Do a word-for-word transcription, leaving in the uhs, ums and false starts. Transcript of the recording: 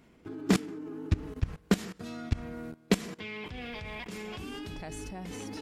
Test, test.